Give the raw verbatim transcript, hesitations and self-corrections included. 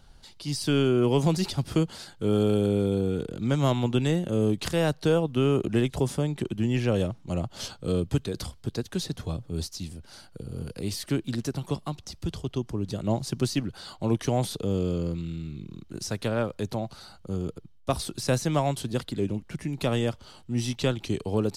qui se revendique un peu, euh, même à un moment donné, euh, créateur de l'électrofunk du Nigeria. Voilà. Euh, peut-être, peut-être que c'est toi, euh, Steve. Euh, est-ce qu'il était encore un petit peu trop tôt pour le dire ? Non, c'est possible. En l'occurrence, euh, sa carrière étant... Euh, Parce, c'est assez marrant de se dire qu'il a eu donc toute une carrière musicale qui est relative.